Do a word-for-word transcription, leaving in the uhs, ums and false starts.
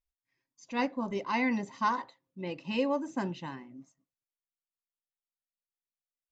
Strike while the iron is hot, make hay while the sun shines.